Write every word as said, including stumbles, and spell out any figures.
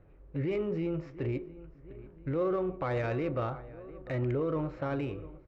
Rienzi Street, Lorong Paya Lebar and Lorong Salleh.